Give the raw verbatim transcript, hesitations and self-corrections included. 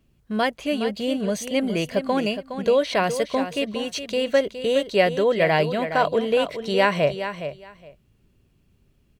मध्ययुगीन मुस्लिम लेखकों ने दो शासकों के बीच केवल एक या दो लड़ाइयों का उल्लेख किया है।